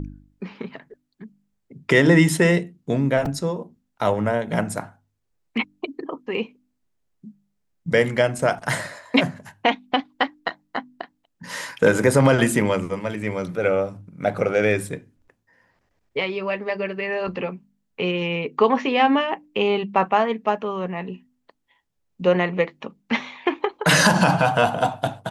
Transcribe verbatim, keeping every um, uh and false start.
¿Qué le dice un ganso a una gansa? No sé. Ven, gansa. O sea, es que son malísimos, son malísimos, pero me acordé de ese. Ya igual me acordé de otro. Eh, ¿cómo se llama el papá del pato Donald? Don Alberto.